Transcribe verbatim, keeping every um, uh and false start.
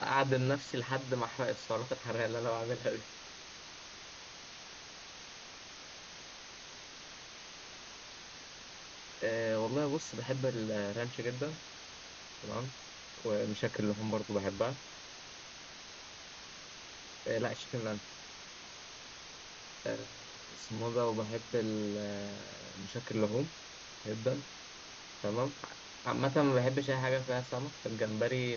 اعدل نفسي لحد ما احرق السعرات الحراريه اللي انا بعملها دي. أه والله بص، بحب الرانش جدا. تمام. ومشاكل اللحوم برضو بحبها. أه لا، شيكن رانش. أه اسمه ده. وبحب ال- آه، مشاكل اللحوم جدا. تمام. عامة ما بحبش أي حاجة فيها سمك، فالجمبري